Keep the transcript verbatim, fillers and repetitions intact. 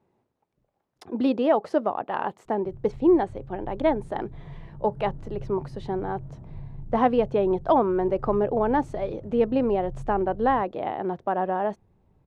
blir det också vardag att ständigt befinna sig på den där gränsen. Och att liksom också känna att det här vet jag inget om, men det kommer ordna sig. Det blir mer ett standardläge än att bara röra sig.